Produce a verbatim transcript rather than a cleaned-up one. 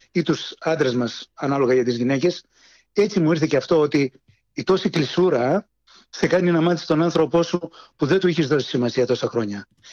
ή τους άντρες μας, ανάλογα για τις γυναίκες. Έτσι μου ήρθε και αυτό, ότι η τόση κλεισούρα σε κάνει να μάθεις τον άνθρωπό σου που δεν του είχες δώσει σημασία τόσα χρόνια.